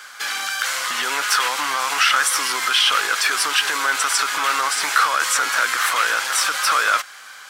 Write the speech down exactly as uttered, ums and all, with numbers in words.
Junge Torben, warum scheißt du so bescheuert? Für so einen Stimmeinsatz wird man aus dem Callcenter gefeuert. Das wird teuer.